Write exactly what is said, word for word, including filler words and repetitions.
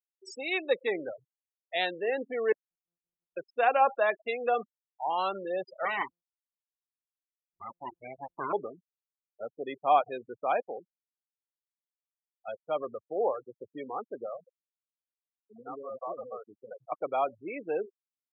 receive the kingdom, and then to, re- to set up that kingdom on this earth. That's what he taught his disciples. I've covered before just a few months ago. Talk about Jesus